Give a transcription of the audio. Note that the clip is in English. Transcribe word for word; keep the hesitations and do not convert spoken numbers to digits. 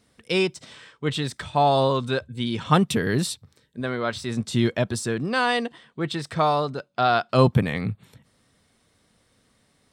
eight, which is called The Hunters. And then we watched season two, episode nine, which is called uh, Opening.